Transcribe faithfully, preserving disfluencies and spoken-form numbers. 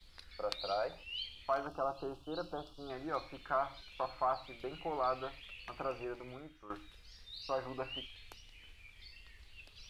pra trás. Faz aquela terceira pecinha ali, ó, ficar com a face bem colada na traseira do monitor. Isso ajuda a ficar